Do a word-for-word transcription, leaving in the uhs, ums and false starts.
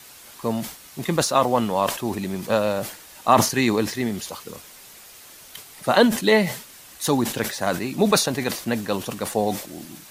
يمكن بس آر واحد وآر اثنين اللي مم... آه... آر ثلاثة وإل ثلاثة مين مستخدمه. فأنت ليه تسوي التريكس هذه؟ مو بس عشان تقدر تتنقل وترقى فوق